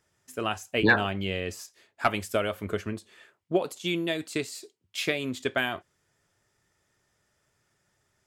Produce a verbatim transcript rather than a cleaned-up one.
the last eight, yeah. nine years, having started off in Cushman's. What did you notice changed about